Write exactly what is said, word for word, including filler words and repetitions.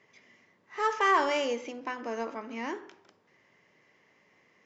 how far away is Simpang Bedok from here